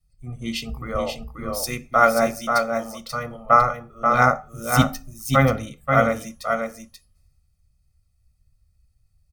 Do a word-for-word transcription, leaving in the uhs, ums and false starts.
in Haitian Creole, we will say parasite, parasite, time, parasite, finally, parasite, parasite.